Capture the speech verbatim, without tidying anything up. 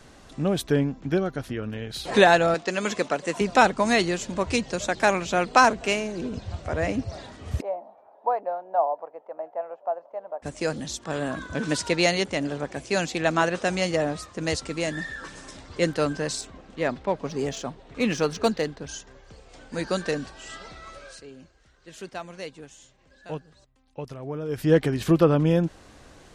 no estén de vacaciones. Claro, tenemos que participar con ellos un poquito, sacarlos al parque y para ahí. Bien, bueno, no, porque también tienen los padres tienen vacaciones, para el mes que viene ya tienen las vacaciones y la madre también ya este mes que viene. Y entonces, ya pocos días son. Y nosotros contentos, muy contentos, sí, disfrutamos de ellos, ¿sabes? Otra abuela decía que disfruta también